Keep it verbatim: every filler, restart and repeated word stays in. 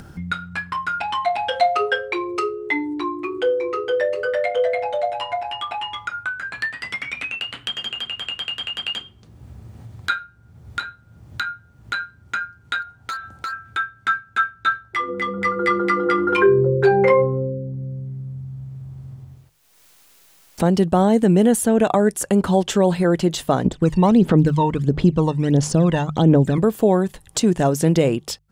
Funded by the Minnesota Arts and Cultural Heritage Fund with money from the vote of the people of Minnesota on November fourth, two thousand eight.